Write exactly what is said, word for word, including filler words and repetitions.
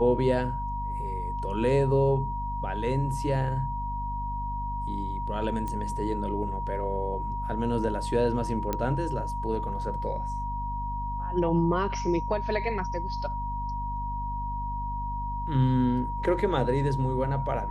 Segovia, eh, Toledo, Valencia y probablemente se me esté yendo alguno, pero al menos de las ciudades más importantes las pude conocer todas. A lo máximo. ¿Y cuál fue la que más te gustó? Mm, creo que Madrid es muy buena para